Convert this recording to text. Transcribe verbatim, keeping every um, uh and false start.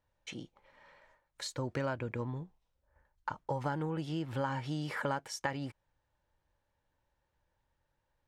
Vstoupila do domu a ovanul jí vlahý chlad starých